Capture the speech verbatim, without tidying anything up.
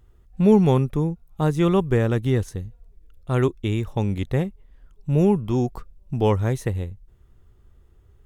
মোৰ মনটো আজি অলপ বেয়া লাগি আছে আৰু এই সংগীতে মোৰ দুখ বঢ়াইছেহে।